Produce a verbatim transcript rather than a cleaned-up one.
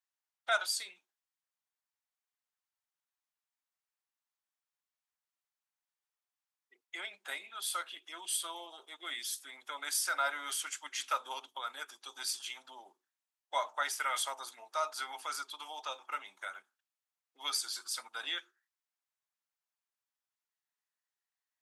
Cara, sim. Eu entendo, só que eu sou egoísta. Então, nesse cenário, eu sou tipo o ditador do planeta e tô decidindo qual- quais serão as rotas montadas. Eu vou fazer tudo voltado pra mim, cara. E você, você você mudaria?